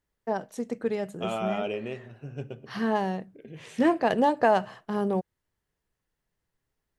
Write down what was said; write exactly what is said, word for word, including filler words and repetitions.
がついてくるやつですああ、あね。れね。はい。なんか、なんか、あの、